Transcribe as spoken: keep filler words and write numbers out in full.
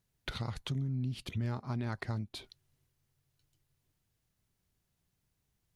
Betrachtungen nicht mehr anerkannt.